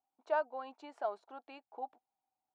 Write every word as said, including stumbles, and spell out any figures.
आमच्या गोंयची संस्कृती खूब